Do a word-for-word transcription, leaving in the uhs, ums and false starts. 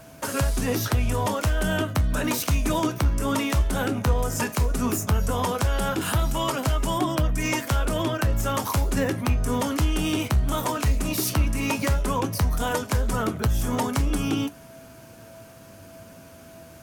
خطش خیارم من ایشکی یا تو دنیا انداز تو دوست ندارم هوار هوار بیقرارتم خودت میدونی محال ایشکی دیگر رو تو قلب من بشونی